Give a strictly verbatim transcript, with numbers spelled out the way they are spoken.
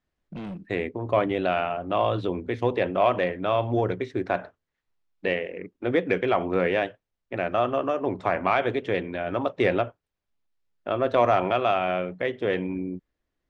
Ừ, thì cũng coi như là nó dùng cái số tiền đó để nó mua được cái sự thật, để nó biết được cái lòng người ấy anh. Thế là nó nó nó cũng thoải mái về cái chuyện à, nó mất tiền lắm. Nó, nó cho rằng đó là cái chuyện